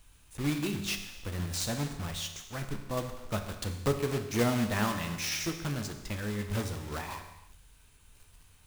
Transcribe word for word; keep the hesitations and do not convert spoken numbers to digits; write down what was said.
Three each, but in the seventh my striped bug got the tubercular germ down and shook him as a terrier does a rat.